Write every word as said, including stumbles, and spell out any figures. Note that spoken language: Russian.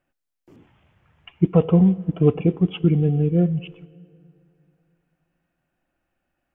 И потом, этого требует современная реальность.